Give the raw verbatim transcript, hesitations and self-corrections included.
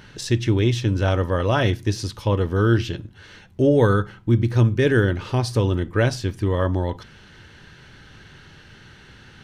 situations out of our life, this is called aversion. Or we become bitter and hostile and aggressive through our moral